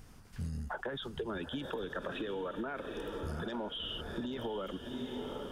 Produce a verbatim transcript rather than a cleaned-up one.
Acá es un tema de equipo, de capacidad de gobernar. Tenemos diez gobernadores